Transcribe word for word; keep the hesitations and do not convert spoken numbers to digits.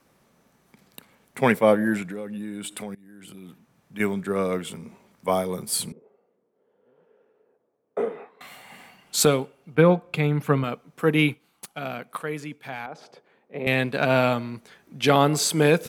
twenty-five years of drug use, twenty years of dealing drugs and violence. So Bill came from a pretty uh, crazy past, and um, John Smith